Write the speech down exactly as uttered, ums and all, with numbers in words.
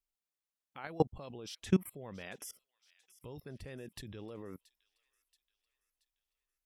I will publish two formats, both intended to deliver